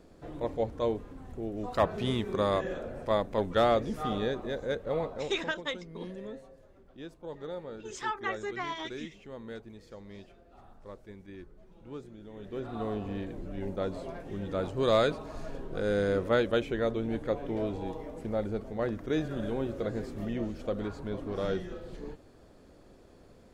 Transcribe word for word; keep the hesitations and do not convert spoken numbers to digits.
para cortar o, o, o capim para o gado, enfim, é, é, é uma, é uma, são condições mínimas. E esse programa, ele foi criado em dois mil e três, tinha uma meta inicialmente para atender dois milhões, dois milhões de, de unidades, unidades rurais, é, vai, vai chegar em dois mil e quatorze finalizando com mais de três milhões e trezentos mil estabelecimentos rurais